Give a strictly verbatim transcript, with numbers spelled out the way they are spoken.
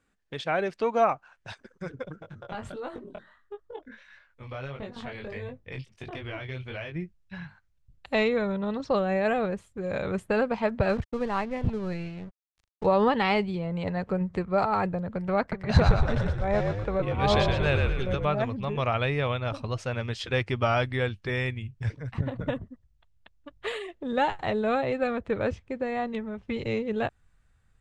مش عارف توجع. اصلا. من بعدها ما ركبتش عجل الحمد تاني. لله. انت بتركبي عجل في العادي؟ ايوه من وانا صغيره، بس بس انا بحب اوي ركوب العجل و... وعموما عادي يعني. انا كنت بقعد انا كنت بقعد كان نفسي امشي شويه، كنت يا باشا بتعور انا الراجل ده بعد ما وبتبهدل. اتنمر عليا وانا خلاص انا مش راكب عجل تاني. لا اللي هو ايه ده، ما تبقاش كده يعني، ما في ايه، لا.